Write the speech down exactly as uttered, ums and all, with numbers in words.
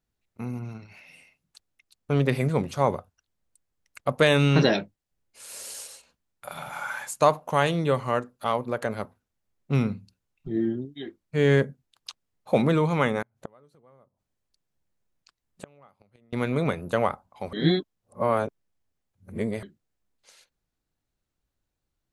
อืมมันมีแต่เพลงที่ผมชอบอ่ะเอาเป็น เข้าใจ อ่า Stop Crying Your Heart Out แล้วกันครับอืมอืมคือผมไม่รู้ทำไมนะแต่ว่ารู้สึกว่าแบบจังหวะของเพลงนี้มันไม่เหมือนจังหวะของเพลงอืมเออนึกไง